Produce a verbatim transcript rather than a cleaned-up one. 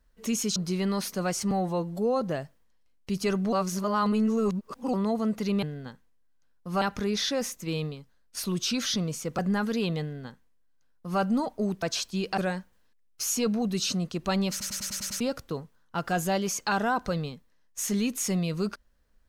тысяча девяносто восьмого года Петербург взволнован во происшествиями, случившимися одновременно. В одно утро почти ара все будочники по Невскому проспекту оказались арапами с лицами вык...